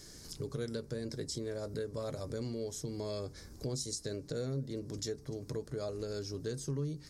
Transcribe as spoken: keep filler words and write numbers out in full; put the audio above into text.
lucrările pe întreținerea de bară. Avem o sumă consistentă din bugetul propriu al județului